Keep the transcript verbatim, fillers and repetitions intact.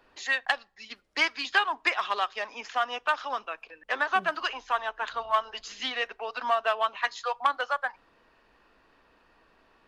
به وجدان و به اخلاق يعني انسانيت خوان داكرن اما zaten دغه انسانيت خوان د جزيره د بودرما دا وان حج لوقمان دا zaten